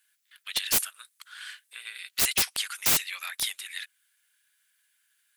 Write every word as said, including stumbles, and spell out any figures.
Macaristan'ın. E, bize çok yakın hissediyorlar kendileri.